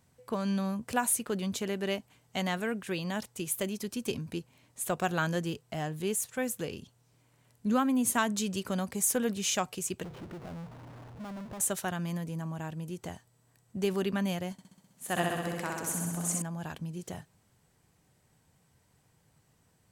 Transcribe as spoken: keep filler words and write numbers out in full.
con un classico di un celebre and evergreen artista di tutti i tempi. Sto parlando di Elvis Presley. Gli uomini saggi dicono che solo gli sciocchi si precipitano, ma non posso fare a meno di innamorarmi di te. Devo rimanere? Sarebbe un peccato se non fossi innamorarmi di te.